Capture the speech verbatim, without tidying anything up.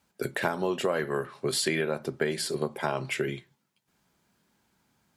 The camel-driver was seated at the base of a palm tree.